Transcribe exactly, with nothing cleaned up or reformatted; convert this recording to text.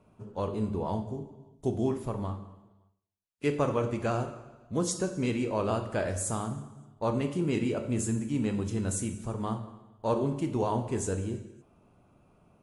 और इन दुआओं को कबूल फरमा। ए परवरदिगार, मुझ तक मेरी औलाद का एहसान और नेकी मेरी अपनी जिंदगी में मुझे नसीब फरमा और उनकी दुआओं के जरिए